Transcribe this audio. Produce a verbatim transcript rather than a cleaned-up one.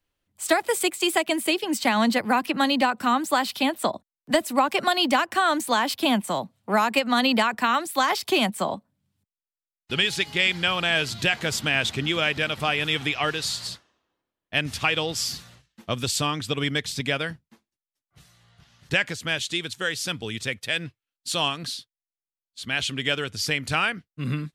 Start the sixty-second savings challenge at rocketmoney.com slash cancel. That's rocketmoney.com slash cancel. rocketmoney.com slash cancel. The music game known as Deca Smash. Can you identify any of the artists and titles of the songs that will be mixed together? Deca Smash, Steve, it's very simple. You take ten songs, smash them together at the same time, mm-hmm.